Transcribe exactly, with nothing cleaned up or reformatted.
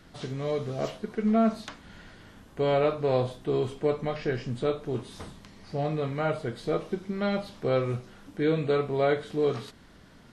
Nauda apstiprināts par atbalstu sporta makšķerēšanas atpūtas fondam Mērseks apstiprināts par pilnu darba laika slodzes